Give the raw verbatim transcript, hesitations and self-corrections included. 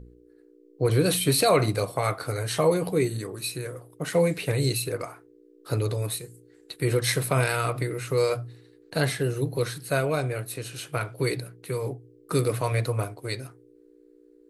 我觉得学校里的话，可能稍微会有一些，稍微便宜一些吧，很多东西，就比如说吃饭呀，比如说，但是如果是在外面儿其实是蛮贵的，就各个方面都蛮贵的。